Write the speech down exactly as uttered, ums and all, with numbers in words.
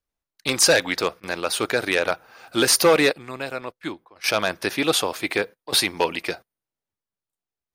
In seguito, nella sua carriera, le storie non erano più consciamente filosofiche o simboliche.